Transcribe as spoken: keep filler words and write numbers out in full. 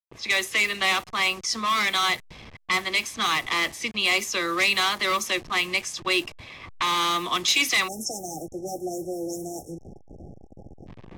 to go see them. They are playing tomorrow night and the next night at Sydney Acer Arena. They're also playing next week um, on Tuesday and Wednesday night at the Red Label Arena in